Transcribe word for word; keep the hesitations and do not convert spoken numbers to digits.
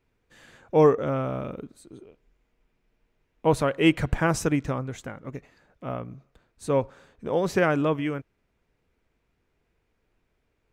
or uh, oh sorry, a capacity to understand. Okay, um, so you know, only say I love you and